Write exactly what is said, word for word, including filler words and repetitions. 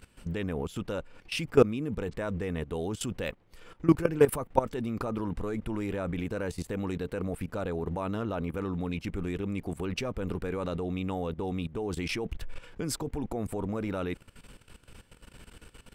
D N o sută și Cămin Bretea D N două sute. Lucrările fac parte din cadrul proiectului Reabilitarea sistemului de termoficare urbană la nivelul municipiului Râmnicu Vâlcea pentru perioada două mii nouă două mii douăzeci și opt, în scopul conformării la